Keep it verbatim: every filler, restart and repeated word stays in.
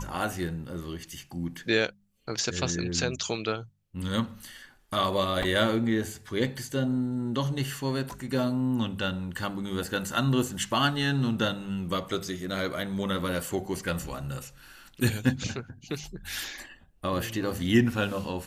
Asien, also richtig gut. Ja, aber ist ja fast im Ähm, Zentrum da. ne? Aber ja, irgendwie das Projekt ist dann doch nicht vorwärts gegangen und dann kam irgendwie was ganz anderes in Spanien und dann war plötzlich innerhalb einen Monat war der Fokus ganz woanders. Ja. Aber Oh steht auf Mann. jeden Fall noch auf